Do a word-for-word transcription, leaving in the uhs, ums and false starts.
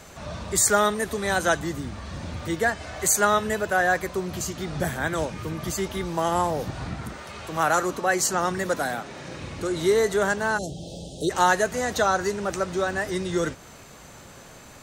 इस्लाम ने तुम्हें आज़ादी दी, ठीक है। इस्लाम ने बताया कि तुम किसी की बहन हो, तुम किसी की माँ हो, तुम्हारा रुतबा इस्लाम ने बताया। तो ये जो है ना, ये आ जाते हैं चार दिन मतलब जो है ना इन यूरोप